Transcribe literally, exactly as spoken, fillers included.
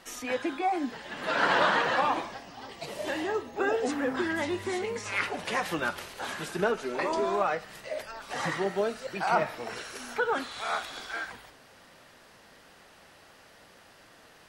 See it again. Oh. No bones broken or anything. Oh, careful now. Mister Melcher, are you all right? Missus Warboys, be careful. Come on.